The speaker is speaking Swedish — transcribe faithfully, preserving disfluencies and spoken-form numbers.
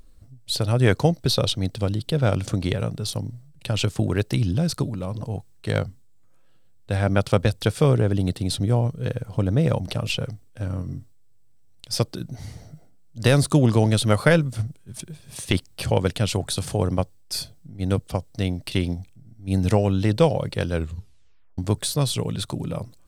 Sen hade jag kompisar som inte var lika väl fungerande, som kanske for rätt illa i skolan, och eh, det här med att vara bättre för är väl ingenting som jag eh, håller med om kanske. Eh, så att den skolgången som jag själv fick har väl kanske också format min uppfattning kring min roll idag, eller vuxnas roll i skolan.